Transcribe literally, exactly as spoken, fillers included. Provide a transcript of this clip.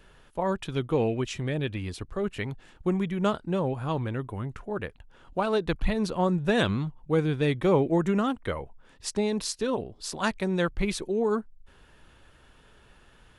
far to the goal which humanity is approaching when we do not know how men are going toward it, while it depends on them whether they go or do not go, stand still, slacken their pace, or